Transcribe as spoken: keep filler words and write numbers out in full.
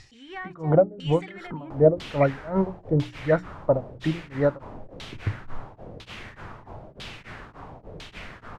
y con grandes voces comandearon caballerangos entusiastas para partir inmediatamente.